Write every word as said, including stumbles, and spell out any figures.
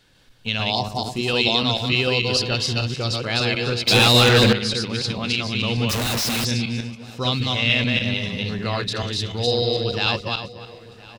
You know, off the field, on the field, discuss Gus Bradley, Chris Ballard, and certainly some uneasy moments last season from him in regards to his role without